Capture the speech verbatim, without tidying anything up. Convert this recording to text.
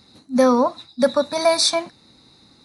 Though the population